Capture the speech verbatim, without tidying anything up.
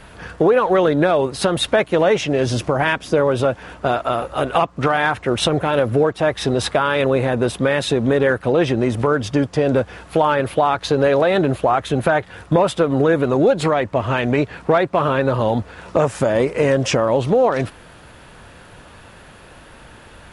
We don't really know. Some speculation is, is perhaps there was a, a, a an updraft or some kind of vortex in the sky, and we had this massive mid-air collision. These birds do tend to fly in flocks, and they land in flocks. In fact, most of them live in the woods right behind me, right behind the home of Faye and Charles Moore.